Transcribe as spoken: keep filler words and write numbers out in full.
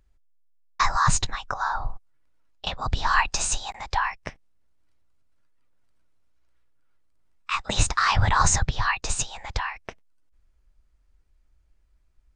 I lost my glow. It will be hard to see in the dark. At least I would also be hard to see in the dark.